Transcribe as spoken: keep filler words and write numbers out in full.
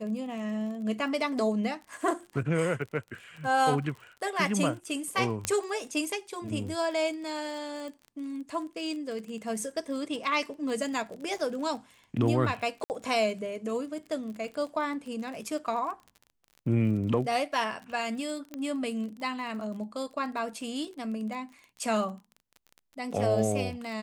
kiểu như là, người ta mới đang đồn đấy á. Ờ, Ồ, nhưng tức thế là nhưng mà chính chính ừ, sách chung ấy, chính sách chung thì ừm, đưa lên, ơ, ừm, thông tin rồi thì thời sự các thứ thì ai cũng người dân nào cũng biết rồi, đúng không? đúng Nhưng rồi, mà cái cụ thể để đối với từng cái cơ quan thì nó lại chưa có. ừm, đúng, Đấy, và và như như mình đang làm ở một cơ quan báo chí là mình đang chờ đang ồ, chờ xem là